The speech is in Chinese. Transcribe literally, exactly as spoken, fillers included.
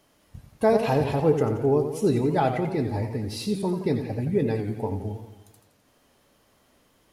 该台还会转播自由亚洲电台等西方电台的越南语广播。